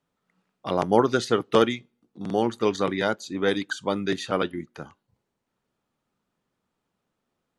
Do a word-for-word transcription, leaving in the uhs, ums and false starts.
A la mort de Sertori, molts dels aliats ibèrics van deixar la lluita.